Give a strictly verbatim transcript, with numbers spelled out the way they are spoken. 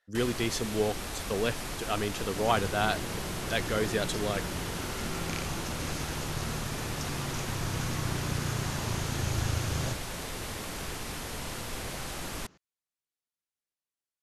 really decent walk to the left, I mean to the right of that, that goes out to like